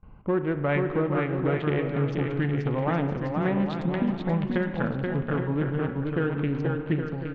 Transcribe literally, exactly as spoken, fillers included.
Forged by closely negotiated interstate treaties of alliance to manage to manage one character with her belligerent barricades and feats.